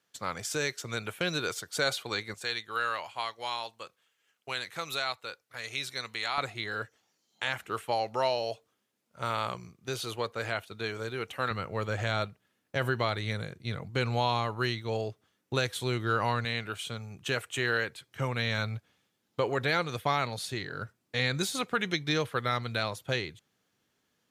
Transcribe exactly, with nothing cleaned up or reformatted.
ninety-six, and then defended it successfully against Eddie Guerrero at Hog Wild. But when it comes out that, hey, he's going to be out of here after Fall Brawl, um, this is what they have to do. They do a tournament where they had everybody in it, you know, Benoit, Regal, Lex Luger, Arn Anderson, Jeff Jarrett, Conan, but we're down to the finals here. And this is a pretty big deal for Diamond Dallas Page.